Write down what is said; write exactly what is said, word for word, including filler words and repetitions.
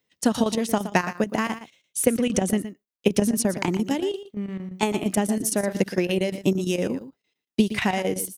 to hold yourself back with that simply doesn't, it doesn't serve anybody mm. and it doesn't serve the creative in you, because